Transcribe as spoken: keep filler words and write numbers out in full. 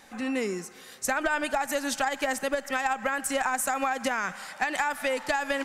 Denise. Sambla Mika says to strike us, Nebet Maya Branty as Samoa Jan, and Afe Kevin